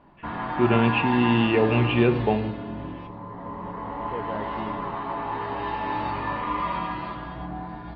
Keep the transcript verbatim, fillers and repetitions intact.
durante alguns dias bons.